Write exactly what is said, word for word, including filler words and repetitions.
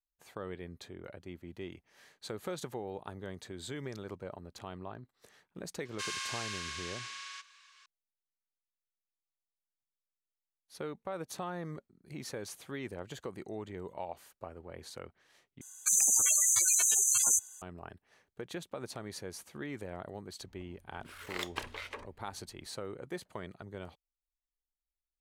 throw it into a D V D. So first of all, I'm going to zoom in a little bit on the timeline. Let's take a look at the timing here. So by the time he says three there, I've just got the audio off, by the way, so you timeline. But just by the time he says three there, I want this to be at full opacity. So at this point, I'm going to